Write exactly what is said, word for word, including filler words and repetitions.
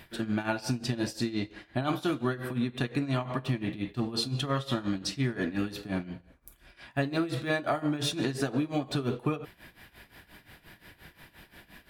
to Madison, Tennessee, and I'm so grateful you've taken the opportunity to listen to our sermons here at Neely's Bend. At Neely's Bend, our mission is that we want to equip